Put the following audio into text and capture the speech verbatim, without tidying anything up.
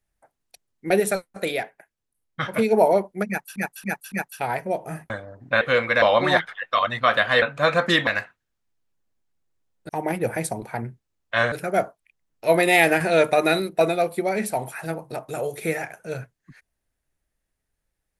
ไม่ได้สติอ่ะเพราะพี่ก็บอกว่าไม่อยากอยากอยากอยากขายเขาบอกอ่ะเออได้เพิ่มก็ได้บอกว่าไม่อยากขายต่อนี่ก็อาจจะให้ถ้าถ้าพี่แบบนะเอาไหมเดี๋ยวให้สองพันแต่เออถ้าแบบเอาไม่แน่นะเออตอนนั้นตอนนั้นเราคิดว่าไอ้สองพันเราเราเราโอเคแล้วเออ